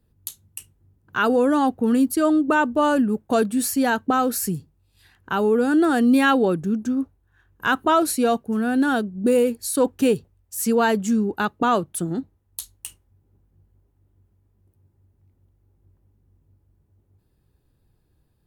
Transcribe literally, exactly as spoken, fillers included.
Àwòrán ọkùnrin tí ó ń gbá bọ́ọ̀lù kọjú sí apá òsì. Àwòrán náà ní àwọ̀ dúdú. Apá òsì ọkùnrin náà gbé sókè síwájú apá ọ̀tún.